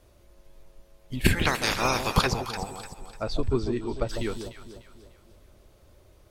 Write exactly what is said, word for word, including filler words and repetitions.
Il fut l'un des rares représentants à s'opposer aux patriotes.